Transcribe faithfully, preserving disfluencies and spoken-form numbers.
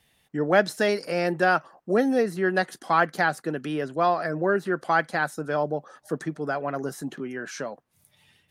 your website, and uh, when is your next podcast going to be as well? And where's your podcast available for people that want to listen to your show?